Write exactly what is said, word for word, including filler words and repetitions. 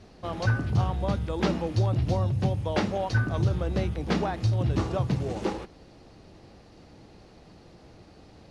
I'ma, I'ma deliver one worm for the hawk, eliminating quacks on the duck walk.